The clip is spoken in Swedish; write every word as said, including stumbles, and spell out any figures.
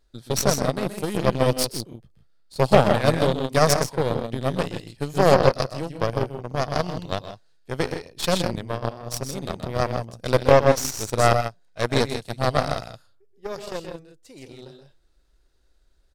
För sen när ni fyra möts upp så har ni ändå en ganska skön dynamik. Hur var det att jobba ihop med de här andra? Jag vet, känner ni bara sen innan programmet? Eller bara sådär, jag vet vilken han är. Jag känner till